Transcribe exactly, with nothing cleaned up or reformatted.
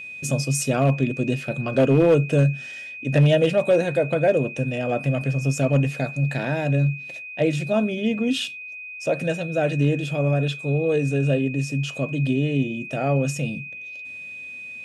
pressão social para ele poder ficar com uma garota. E também é a mesma coisa com a garota, né? Ela tem uma pressão social para poder ficar com um cara. Aí eles ficam amigos, só que nessa amizade deles rola várias coisas, aí ele se descobre gay e tal, assim.